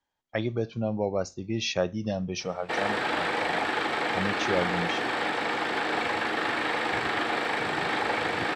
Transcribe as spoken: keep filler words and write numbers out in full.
اگه بتونم وابستگی شدیدم به شوهر جانت کنم همه چی عالی میشه.